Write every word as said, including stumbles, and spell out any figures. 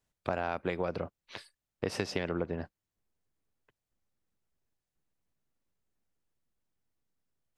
para Play cuatro. Ese sí me lo platiné.